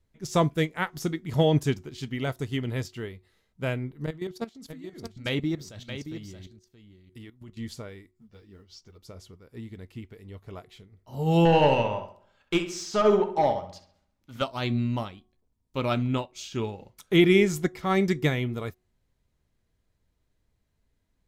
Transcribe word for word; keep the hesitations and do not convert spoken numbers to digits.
something absolutely haunted that should be left to human history, then maybe Obsession's for maybe you. Obsession's maybe Obsession's, maybe for, obsession's you. for you. you. Would you say that you're still obsessed with it? Are you going to keep it in your collection? Oh, it's so odd that I might, but I'm not sure. It is the kind of game that I